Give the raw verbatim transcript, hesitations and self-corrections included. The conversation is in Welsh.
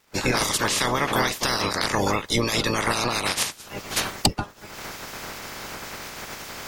Achos mae llawer o gwaith dal ar ôl i'w wneud yn y rhan arall.